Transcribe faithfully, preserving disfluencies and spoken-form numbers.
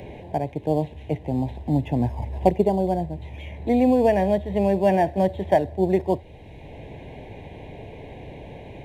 para que todos estemos mucho mejor. Orquídea, muy buenas noches. Lili, muy buenas noches y muy buenas noches al público